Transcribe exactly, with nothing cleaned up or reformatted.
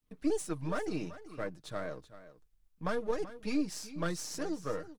"A piece of money!" cried the child. "My white piece, my silver!